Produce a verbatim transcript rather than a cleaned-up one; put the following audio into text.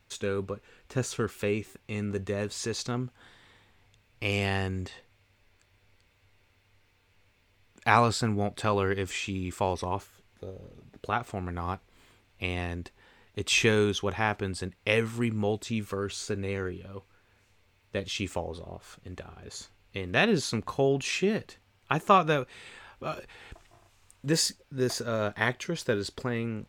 Stowe, but tests her faith in the dev system. And Allison won't tell her if she falls off the, the platform or not. And it shows what happens in every multiverse scenario that she falls off and dies. And that is some cold shit. I thought that uh, this this uh, actress that is playing